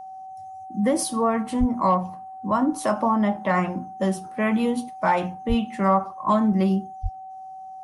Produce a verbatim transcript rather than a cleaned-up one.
This version of "Once Upon a Time" is produced by Pete Rock only.